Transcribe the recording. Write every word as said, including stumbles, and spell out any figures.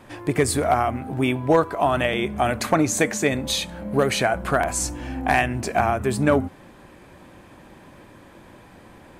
because um, we work on a on a twenty-six inch Rochat press, and uh, there's no